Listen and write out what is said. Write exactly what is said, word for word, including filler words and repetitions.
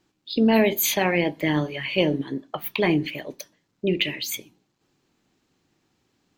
He married Sarah Delia Hillman of Plainfield, New Jersey.